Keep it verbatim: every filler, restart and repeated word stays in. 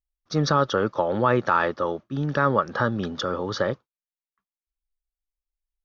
尖沙咀廣威大道邊間雲吞麵最好食？